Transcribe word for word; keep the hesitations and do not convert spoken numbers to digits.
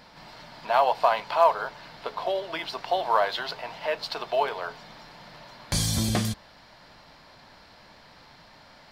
Now a fine powder, the coal leaves the pulverizers and heads to the boiler.